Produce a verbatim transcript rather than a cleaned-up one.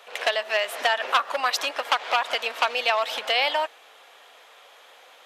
Că le vezi, dar acum știm că fac parte din familia orhideelor.